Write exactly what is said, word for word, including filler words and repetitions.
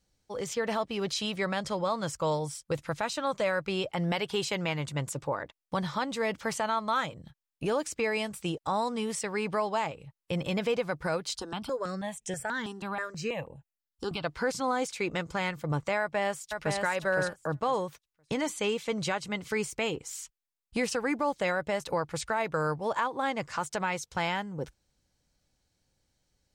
is here to help you achieve your mental wellness goals with professional therapy and medication management support. one hundred percent online. You'll experience the all-new Cerebral Way, an innovative approach to mental wellness designed around you. You'll get a personalized treatment plan from a therapist, therapist prescriber, or both in a safe and judgment-free space. Your Cerebral therapist or prescriber will outline a customized plan with